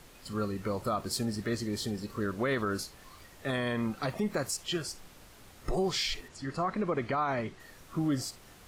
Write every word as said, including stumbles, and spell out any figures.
it's really built up as soon as he basically as soon as he cleared waivers. And I think that's just bullshit. You're talking about a guy who is